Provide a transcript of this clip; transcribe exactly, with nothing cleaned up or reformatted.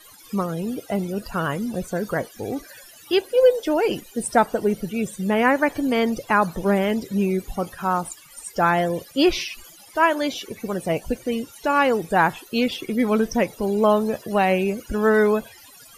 mind and your time. We're so grateful. If you enjoy the stuff that we produce, may I recommend our brand new podcast, Style-ish. Stylish, if you want to say it quickly. Style-ish, if you want to take the long way through.